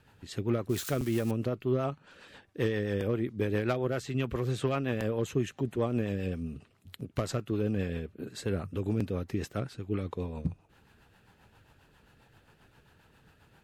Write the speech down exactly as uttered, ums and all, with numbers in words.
Sekulako iskanbila montatu da, e, hori, bere elaborazio prozesuan e, oso izkutuan e, pasatu den e, zera, dokumento bati, ez da, sekulako